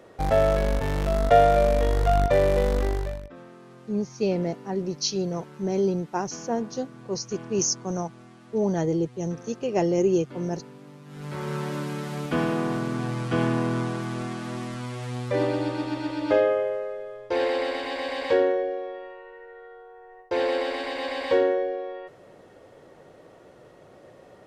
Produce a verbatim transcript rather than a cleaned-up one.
Insieme al vicino Mellin Passage costituiscono una delle più antiche gallerie commerciali